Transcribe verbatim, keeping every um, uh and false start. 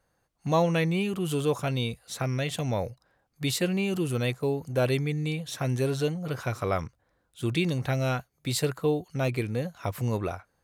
मावनायनि रुजुजखानि सान्नाय समाव, बिसोरनि रुजुनायखौ दारिमिननि सानजेरजों रोखा खालाम जुदि नोंथाङा बिसोरखौ नागिरनो हाफुङोब्ला।